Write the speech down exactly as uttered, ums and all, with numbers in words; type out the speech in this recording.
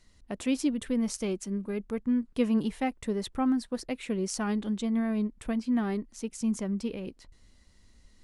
A treaty between the States and Great Britain giving effect to this promise was actually signed on January twenty-ninth, sixteen seventy-eight.